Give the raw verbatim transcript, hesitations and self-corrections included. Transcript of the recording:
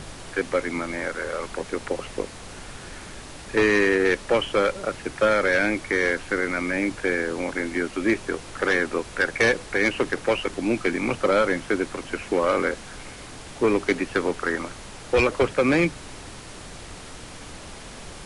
debba rimanere al proprio posto e possa accettare anche serenamente un rinvio a giudizio, credo, perché penso che possa comunque dimostrare in sede processuale quello che dicevo prima. Con l'accostamento